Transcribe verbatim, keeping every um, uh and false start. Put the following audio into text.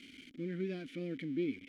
Wonder who that feller can be.